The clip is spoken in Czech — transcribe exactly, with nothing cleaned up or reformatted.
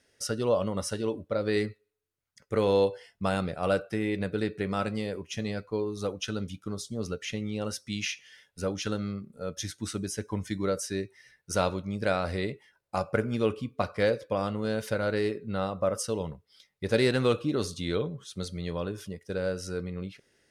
nasadilo, ano, nasadilo úpravy pro Miami, ale ty nebyly primárně určeny jako za účelem výkonnostního zlepšení, ale spíš za účelem přizpůsobit se konfiguraci závodní dráhy. A první velký paket plánuje Ferrari na Barcelonu. Je tady jeden velký rozdíl, už jsme zmiňovali v některé z minulých